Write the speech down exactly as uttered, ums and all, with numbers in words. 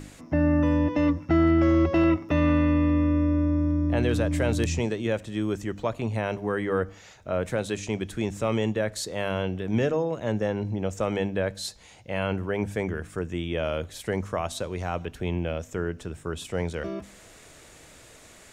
And there's that transitioning that you have to do with your plucking hand, where you're uh, transitioning between thumb index and middle, and then you know thumb index and ring finger for the uh, string cross that we have between uh, third to the first strings there.